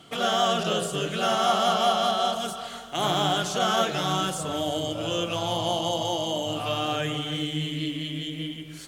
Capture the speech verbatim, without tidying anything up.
Glace de ce glace, un chagrin sombre l'envahit.